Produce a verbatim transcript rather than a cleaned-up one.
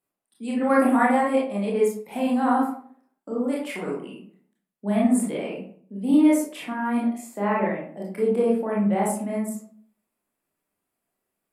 You've been working hard at it, and it is paying off, literally. Wednesday, Venus trine Saturn, a good day for investments.